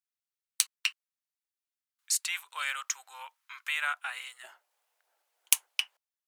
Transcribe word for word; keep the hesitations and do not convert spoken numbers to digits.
Steve ohero tugo mpira ahinya.